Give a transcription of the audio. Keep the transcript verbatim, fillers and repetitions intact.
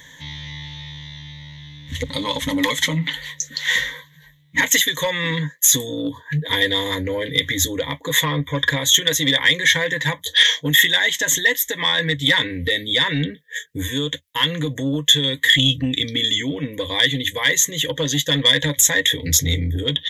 Also Aufnahme läuft schon. Herzlich willkommen zu einer neuen Episode Abgefahren Podcast. Schön, dass ihr wieder eingeschaltet habt und vielleicht das letzte Mal mit Jan, denn Jan wird Angebote kriegen im Millionenbereich und ich weiß nicht, ob er sich dann weiter Zeit für uns nehmen wird.